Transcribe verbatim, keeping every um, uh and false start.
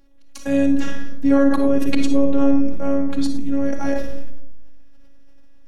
And the article, I think, is well done because, um, you know, I, I